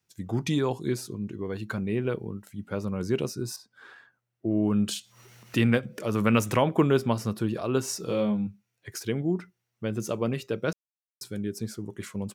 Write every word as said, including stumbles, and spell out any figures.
wie gut die auch ist und über welche Kanäle und wie personalisiert das ist. Und den, also wenn das ein Traumkunde ist, macht es natürlich alles ähm, extrem gut. Wenn es jetzt aber nicht der Beste ist, wenn die jetzt nicht so wirklich von uns